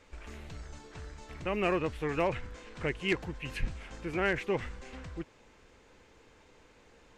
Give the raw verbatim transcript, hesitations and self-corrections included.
Там народ обсуждал, какие купить. Ты знаешь, что